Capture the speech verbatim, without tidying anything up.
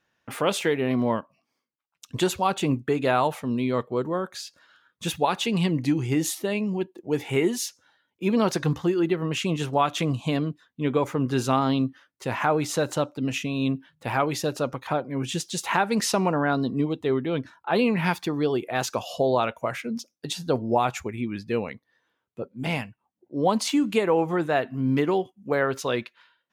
frustrated anymore. Just watching Big Al from New York Woodworks, just watching him do his thing with, with his, even though it's a completely different machine, just watching him, you know, go from design to how he sets up the machine to how he sets up a cut. And it was just, just having someone around that knew what they were doing. I didn't even have to really ask a whole lot of questions. I just had to watch what he was doing. But man, once you get over that middle where it's like,